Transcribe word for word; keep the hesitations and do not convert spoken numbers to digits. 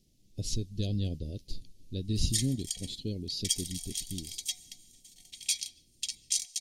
À cette dernière date, la décision de construire le satellite est prise.